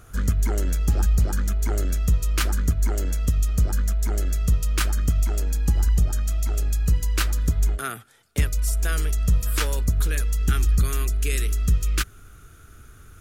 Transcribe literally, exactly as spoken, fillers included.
Uh, empty stomach, full clip, I'm gon' get it.